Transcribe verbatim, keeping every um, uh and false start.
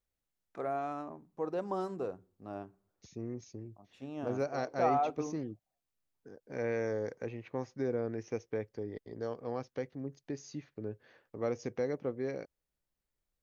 pra, por demanda, né? Sim, sim. Não Mas tinha a- a- aí, tipo mercado. assim, é, a gente considerando esse aspecto aí, ainda é um é um aspecto muito específico, né? Agora você pega pra ver.